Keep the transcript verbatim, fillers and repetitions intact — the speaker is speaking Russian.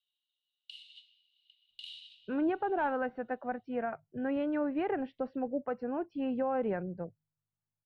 Мне понравилась эта квартира, но я не уверен, что смогу потянуть ее аренду.